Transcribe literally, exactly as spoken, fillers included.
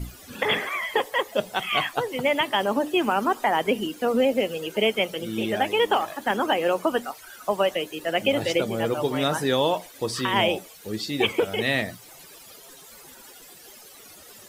もしね、なんかあの欲しいも余ったらぜひ調布 エフエム にプレゼントに来ていただけると、畑野が喜ぶと覚えておいていただけると嬉しいなと思います。明日も喜びますよ。欲しいも、はい、美味しいですからね。